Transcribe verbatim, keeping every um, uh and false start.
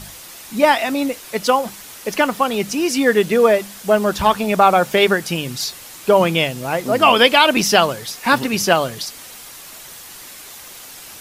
Yeah, I mean, it's all it's kind of funny. It's easier to do it when we're talking about our favorite teams going in, right? Like, mm-hmm. oh, they got to be sellers, have mm-hmm. to be sellers.